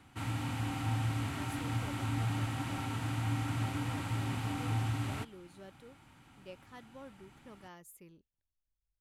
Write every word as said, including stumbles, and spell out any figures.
আচল পদক্ষেপৰ উলিয়াই লৈ যোৱাটো দেখাত বৰ দুখ লগা আছিল।